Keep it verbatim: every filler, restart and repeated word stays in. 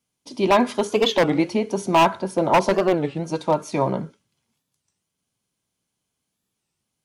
Die langfristige Stabilität des Marktes in außergewöhnlichen Situationen.